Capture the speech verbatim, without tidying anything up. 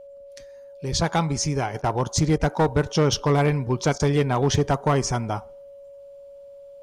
Lesakan bizi da eta Bortzirietako bertso eskolaren bultzatzaile nagusietakoa izan da.